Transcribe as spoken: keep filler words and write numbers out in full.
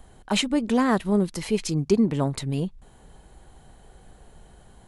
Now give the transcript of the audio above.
I should be glad one of the fifteen didn't belong to me.